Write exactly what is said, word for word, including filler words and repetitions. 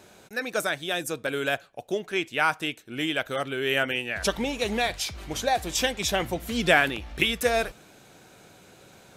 Nem igazán hiányzott belőle a konkrét játék lélekörlő élménye. Csak még egy meccs! Most lehet, hogy senki sem fog feedelni. Péter